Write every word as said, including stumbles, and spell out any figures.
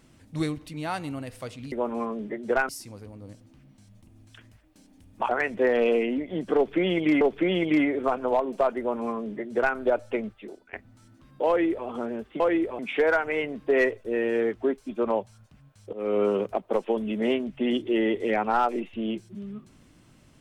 due ultimi anni non è facilissimo, con un grandissimo secondo me. Veramente i, i profili, i profili vanno valutati con un grande attenzione. Poi, eh, poi sinceramente eh, questi sono eh, approfondimenti e, e analisi